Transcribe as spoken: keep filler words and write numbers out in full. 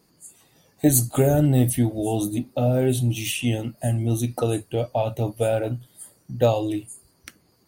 His grandnephew was the Irish musician and music collector Arthur Warren Dowling.